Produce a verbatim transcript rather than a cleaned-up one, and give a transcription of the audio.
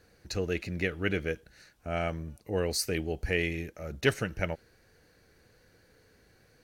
until they can get rid of it, um, or else they will pay a different penalty.